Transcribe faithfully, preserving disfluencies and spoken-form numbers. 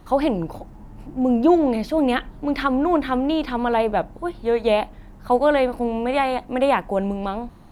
เขาเห็นมึงยุ่งไงช่วงเนี้ยมึงทำนู่นทำนี่ทำอะไรแบบเยอะแยะเขาก็เลยคงไม่ได้ไม่ได้อยากกวนมึงมั้ง